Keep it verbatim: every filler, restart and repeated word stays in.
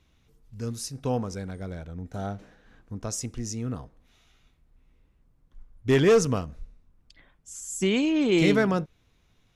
dando sintomas aí na galera. Não tá, não tá simplesinho, não. Beleza, mano? Sim! Quem vai mandar